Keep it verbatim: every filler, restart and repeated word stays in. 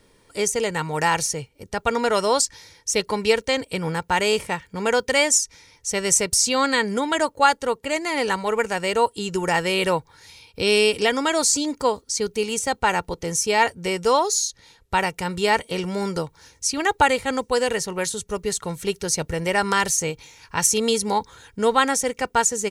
es el enamorarse. Etapa número dos, se convierten en una pareja. Número tres, se decepcionan. Número cuatro, creen en el amor verdadero y duradero. Eh, la número cinco, se utiliza para potenciar de dos para cambiar el mundo. Si una pareja no puede resolver sus propios conflictos y aprender a amarse a sí mismo, no van a ser capaces de